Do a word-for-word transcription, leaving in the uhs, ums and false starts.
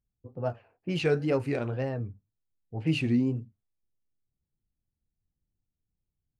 بقى في شادية وفي أنغام وفي شيرين.